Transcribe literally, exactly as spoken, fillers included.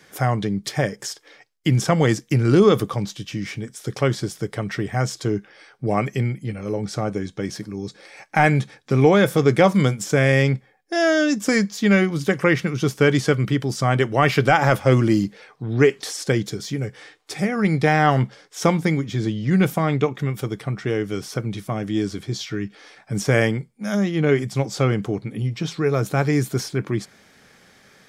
founding text. In some ways, in lieu of a constitution, it's the closest the country has to one in, you know, alongside those basic laws. And the lawyer for the government saying, eh, it's, it's, you know, it was a declaration, it was just thirty-seven people signed it. Why should that have holy writ status? You know, tearing down something which is a unifying document for the country over seventy-five years of history and saying, no, you know, it's not so important. And you just realize that is the slippery